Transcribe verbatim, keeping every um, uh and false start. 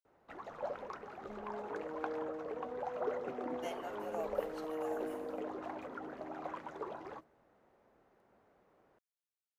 del Nord Europa in generale.